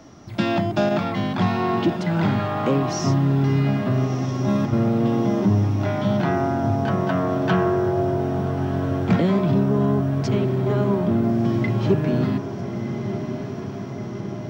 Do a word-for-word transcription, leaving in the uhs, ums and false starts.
Guitar Ace. And he won't take no hippie.